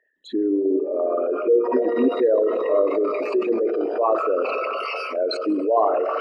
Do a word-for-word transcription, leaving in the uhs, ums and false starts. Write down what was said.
to uh, go through the details of the decision-making process as to why